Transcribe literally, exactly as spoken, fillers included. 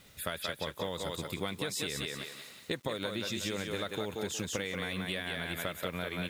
faccia qualcosa tutti quanti assieme, e poi la decisione della Corte Suprema indiana di far tornare in